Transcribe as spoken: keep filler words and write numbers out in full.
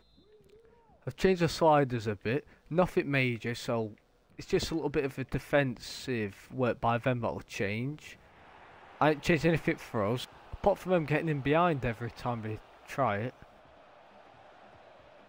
I've changed the sliders a bit, nothing major, so it's just a little bit of a defensive work by them that'll change. I ain't changed anything for us, apart from them getting in behind every time they try it.